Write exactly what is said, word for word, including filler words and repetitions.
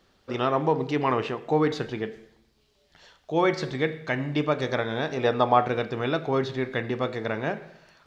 பார்த்தீங்கன்னா ரொம்ப முக்கியமான விஷயம் கோவிட் சர்டிஃபிகேட். கோவிட் சர்டிஃபிகேட் கண்டிப்பாக கேட்குறாங்க, இதில் எந்த மாற்று கருத்துமே இல்லை. கோவிட் சர்டிஃபிகேட் கண்டிப்பாக கேட்குறாங்க.